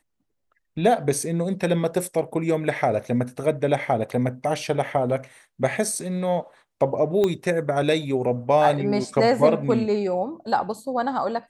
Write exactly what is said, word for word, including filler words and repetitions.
لا بس انه انت لما تفطر كل يوم لحالك، لما تتغدى لحالك، لما تتعشى لحالك، بحس انه طب ابوي تعب علي ورباني مش لازم كل وكبرني. يوم، لا بص هو انا هقول لك